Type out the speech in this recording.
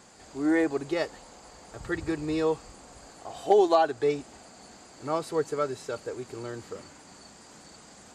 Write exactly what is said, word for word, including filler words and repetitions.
we were able to get a pretty good meal, a whole lot of bait, and all sorts of other stuff that we can learn from.